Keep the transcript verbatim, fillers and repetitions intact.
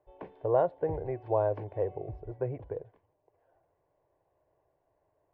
The last thing that needs wires and cables is the heat bed.